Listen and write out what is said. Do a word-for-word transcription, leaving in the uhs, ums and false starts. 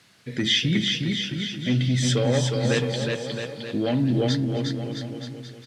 the sheep, and he saw that one was